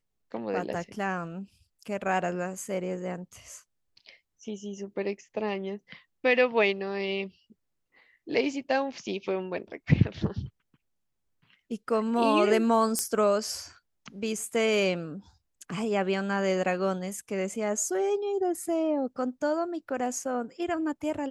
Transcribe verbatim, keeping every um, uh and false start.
como de la serie. Bataclan. Qué raras las series de antes. Sí, sí, súper extrañas. Pero bueno, eh, Lazy Town sí fue un buen recuerdo. Y como de Y monstruos, viste, mm, ay, había una de dragones que decía, sueño y deseo con todo mi corazón ir a una tierra